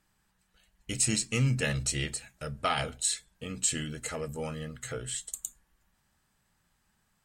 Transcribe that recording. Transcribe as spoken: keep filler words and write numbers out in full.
It is indented about into the Californian coast.